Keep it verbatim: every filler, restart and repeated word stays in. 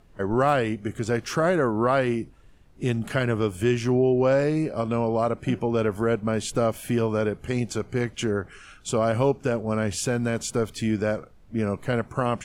I write because I try to write in kind of a visual way. I know a lot of people that have read my stuff feel that it paints a picture. So I hope that when I send that stuff to you, that, you know, kind of prompts